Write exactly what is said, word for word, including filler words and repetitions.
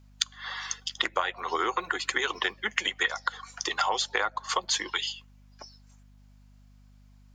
Die beiden Röhren durchqueren den Uetliberg, den Hausberg von Zürich.